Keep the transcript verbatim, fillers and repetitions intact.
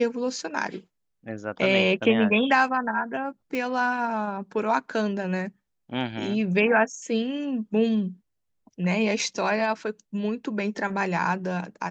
revolucionário. Exatamente, É, que também acho. ninguém dava nada pela, por Wakanda, né? Uhum, E veio assim, boom, né? E a história foi muito bem trabalhada,